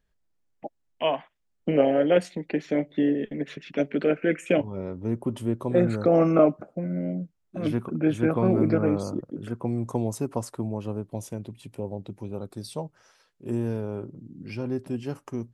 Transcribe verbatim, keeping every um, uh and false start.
Ah, là, là c'est une question qui nécessite un peu de réflexion. Ouais, ben écoute, je vais quand Est-ce même, qu'on apprend je un vais, co- peu je des vais quand erreurs ou même, des euh, réussites? je vais quand même commencer parce que moi, j'avais pensé un tout petit peu avant de te poser la question. Et euh, j'allais te dire que